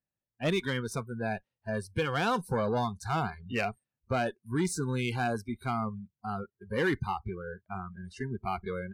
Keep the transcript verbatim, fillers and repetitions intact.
Enneagram is something that has been around for a long time. Yeah. But recently has become uh, very popular um, and extremely popular. And